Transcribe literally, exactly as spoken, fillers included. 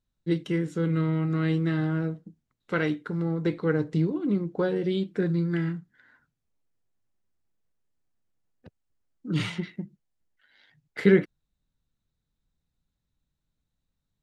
Y que eso no, no hay nada por ahí como decorativo, ni un cuadrito, ni nada. Creo